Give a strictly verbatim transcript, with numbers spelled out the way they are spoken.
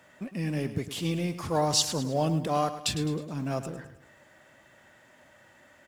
in a bikini cross from one dock to another.